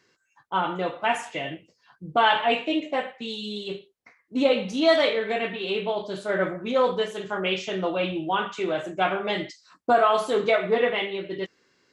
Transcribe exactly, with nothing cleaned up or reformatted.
um, no question. But I think that the the idea that you're going to be able to sort of wield this information the way you want to as a government, but also get rid of any of the